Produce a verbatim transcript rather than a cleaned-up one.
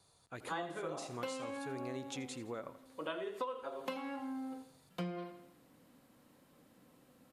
I can't fancy myself doing any duty well. Und dann wieder zurück. Also